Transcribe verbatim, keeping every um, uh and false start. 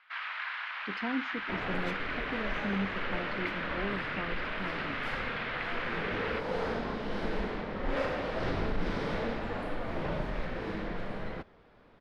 The township is the most populous municipality in all of Forest County.